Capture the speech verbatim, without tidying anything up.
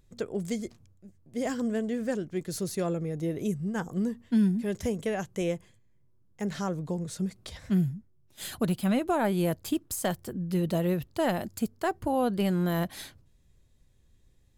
Och vi, vi använder ju väldigt mycket sociala medier innan. Mm. Kan du tänka dig att det är en halv gång så mycket? Mm. Och det kan vi bara ge tipset du där ute. Titta på din